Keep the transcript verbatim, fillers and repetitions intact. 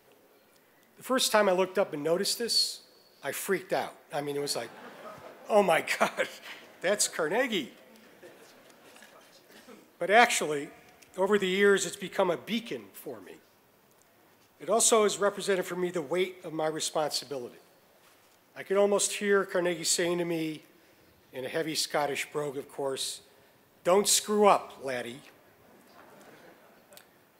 The first time I looked up and noticed this, I freaked out. I mean, it was like, oh my God, that's Carnegie. But actually, over the years, it's become a beacon for me. It also has represented for me the weight of my responsibility. I could almost hear Carnegie saying to me, in a heavy Scottish brogue, of course, "Don't screw up, laddie."